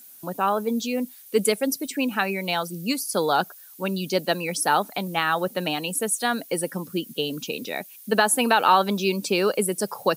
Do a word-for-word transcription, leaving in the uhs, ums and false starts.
With Olive and June, the difference between how your nails used to look when you did them yourself and now with the Mani system is a complete game changer. The best thing about Olive and June too is it's a quick